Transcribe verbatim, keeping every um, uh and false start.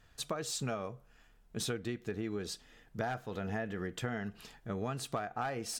by snow, so deep that he was baffled and had to return, and once by ice